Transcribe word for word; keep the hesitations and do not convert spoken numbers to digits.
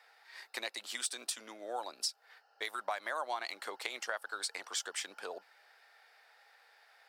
connecting Houston to New Orleans, favored by marijuana and cocaine traffickers and prescription pill